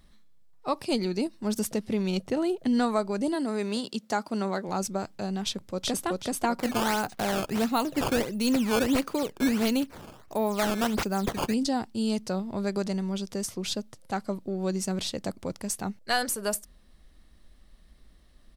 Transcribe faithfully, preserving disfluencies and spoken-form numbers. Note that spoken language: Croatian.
Ok, ljudi, možda ste primijetili, nova godina, novi mi i tako nova glazba uh, našeg podcasta. podcasta. Tako da, uh, zahvalite Dini Boronjeku i meni. Ovaj, meni to dan priđa i eto, ove godine možete slušati takav uvod i završetak podcasta. Nadam se da ste